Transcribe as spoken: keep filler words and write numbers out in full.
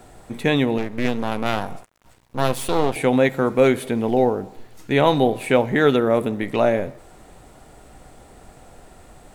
continually be in my mouth. My soul shall make her boast in the Lord. The humble shall hear thereof and be glad.